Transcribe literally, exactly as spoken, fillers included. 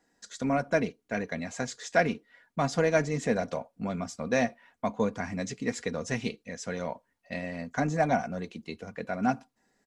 くしてもらったり、誰かに優しくしたり、まあ、それが人生だと思いますので、まあ、こういう大変な時期ですけど、ぜひそれを、えー、感じながら乗り切っていただけたらなと